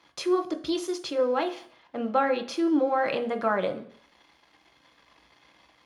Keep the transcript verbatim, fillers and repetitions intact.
two of the pieces to your wife and bury two more in the garden.